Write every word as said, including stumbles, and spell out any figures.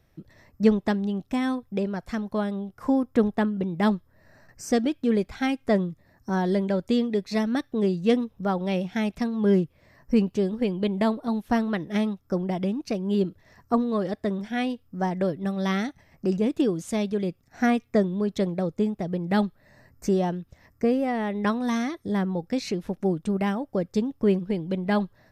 dùng tầm nhìn cao để mà tham quan khu trung tâm Bình Đông. Xe buýt du lịch hai tầng à, lần đầu tiên được ra mắt người dân vào ngày hai tháng mười. Huyện trưởng huyện Bình Đông ông Phan Mạnh An cũng đã đến trải nghiệm. Ông ngồi ở tầng hai và đội non lá để giới thiệu xe du lịch hai tầng mui trần đầu tiên tại Bình Đông. Thì à, cái à, nón lá là một cái sự phục vụ chu đáo của chính quyền huyện Bình Đông